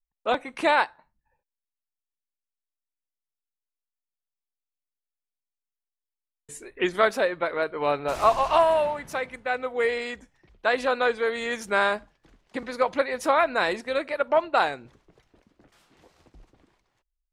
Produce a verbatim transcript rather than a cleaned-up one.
Like a cat. He's rotating back around the one. Oh, oh, oh, he's taking down the weed. Deja knows where he is now. Kimper's got plenty of time now. He's going to get the bomb down.